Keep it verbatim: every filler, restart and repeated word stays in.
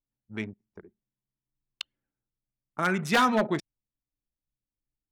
ventitré. Analizziamo questo